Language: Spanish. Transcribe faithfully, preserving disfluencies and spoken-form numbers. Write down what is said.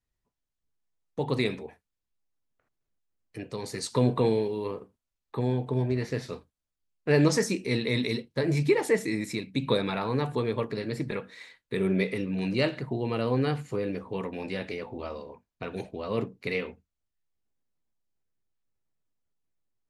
Poco tiempo. Entonces, ¿cómo, cómo, cómo, cómo mides eso? O sea, no sé si el, el, el- ni siquiera sé si, si el pico de Maradona fue mejor que el de Messi, pero, pero el, me- el mundial que jugó Maradona fue el mejor mundial que haya jugado algún jugador, creo.